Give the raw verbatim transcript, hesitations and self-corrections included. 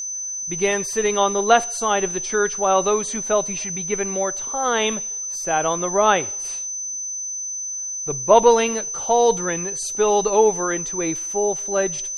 began sitting on the left side of the church, while those who felt he should be given more time sat on the right. The bubbling cauldron spilled over into a full-fledged